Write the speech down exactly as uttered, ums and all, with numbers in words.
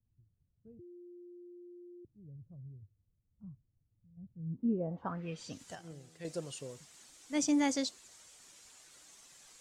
所以艺人创业啊，你们属于艺人创业型的，嗯，可以这么说。那现在是